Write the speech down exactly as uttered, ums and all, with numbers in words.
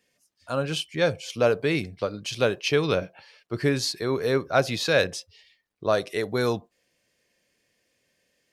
and I just yeah, just let it be, like just let it chill there, because it, it as you said, like it will